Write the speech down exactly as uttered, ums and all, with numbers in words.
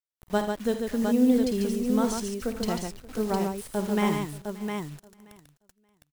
but the communities must protect the rights of man.